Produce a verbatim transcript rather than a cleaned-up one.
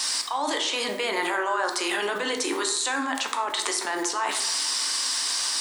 All that she had been in her loyalty, her nobility, was so much a part of this man's life.